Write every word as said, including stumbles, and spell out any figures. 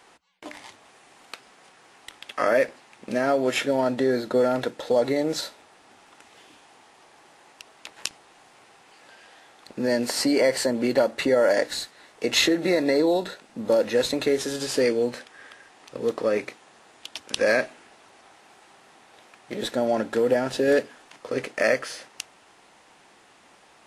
Alright, now what you're going to want to do is go down to plugins, and then C X M B dot P R X. It should be enabled, but just in case it's disabled, it'll look like that. You're just going to want to go down to it, click X,